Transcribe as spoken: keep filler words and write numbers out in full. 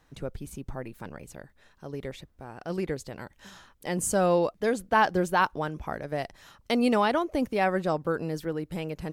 to a P C party fundraiser, a leadership, uh, a leaders dinner. And so there's that, there's that one part of it. And, you know, I don't think the average Albertan is really paying attention